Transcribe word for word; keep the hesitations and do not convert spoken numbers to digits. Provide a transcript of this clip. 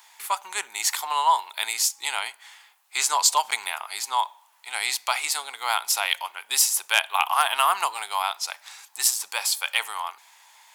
fucking good, and he's coming along, and he's, you know, he's not stopping now. He's not, you know, he's but he's not going to go out and say, oh no, this is the best. Like I and I'm not going to go out and say this is the best for everyone.